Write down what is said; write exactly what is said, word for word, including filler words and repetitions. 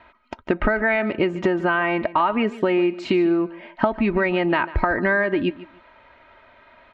The program is designed, obviously, to help you bring in that partner that you